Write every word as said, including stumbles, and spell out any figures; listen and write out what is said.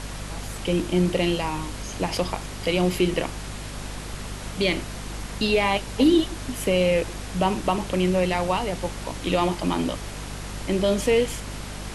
que entren las, las hojas. Sería un filtro. Bien. Y ahí se va, vamos poniendo el agua de a poco y lo vamos tomando. Entonces